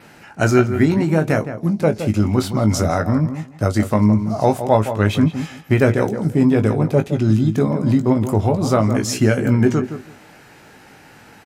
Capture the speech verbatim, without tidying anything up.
Also weniger der Untertitel, muss man sagen, da Sie vom Aufbau sprechen, weder der, weniger der Untertitel Liebe und Gehorsam ist hier im Mittelpunkt.